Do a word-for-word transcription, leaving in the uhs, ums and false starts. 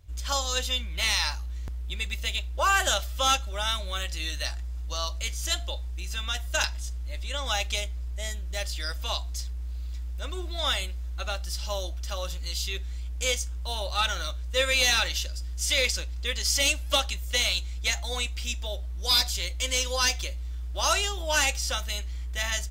television now. You may be thinking, why the fuck would I want to do that? Well, it's simple. These are my thoughts. If you don't like it, then that's your fault. Number one about this whole television issue is, oh, I don't know, they're reality shows. Seriously, they're the same fucking thing, yet only people watch it and they like it. Why do you like something that has